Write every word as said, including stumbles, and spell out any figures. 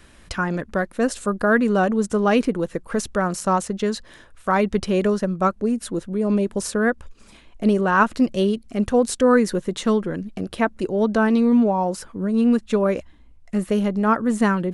Time at breakfast, for Gardy Ludd was delighted with the crisp brown sausages, fried potatoes, and buckwheats with real maple syrup, and he laughed and ate and told stories with the children and kept the old dining room walls ringing with joy as they had not resounded